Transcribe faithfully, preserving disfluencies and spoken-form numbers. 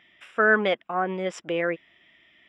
Firm it on this berry.